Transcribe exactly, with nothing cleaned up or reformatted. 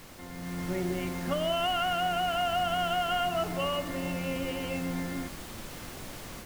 When they call